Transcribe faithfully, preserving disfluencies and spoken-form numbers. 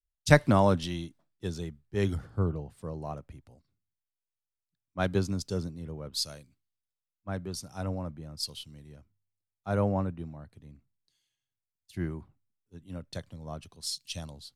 technology is a big hurdle for a lot of people. My business doesn't need a website. My business, I don't want to be on social media. I don't want to do marketing through, you know, technological channels.